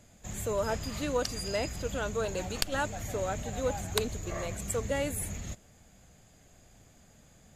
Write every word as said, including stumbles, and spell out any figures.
So hatujui what is next. Watu wanaambiwa in the B club. So hatujui what is going to be next. So guys,